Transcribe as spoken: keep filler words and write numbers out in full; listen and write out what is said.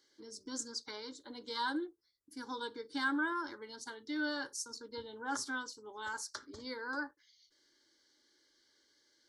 is business page. And again, if you hold up your camera, everybody knows how to do it. Since we did in restaurants for the last year,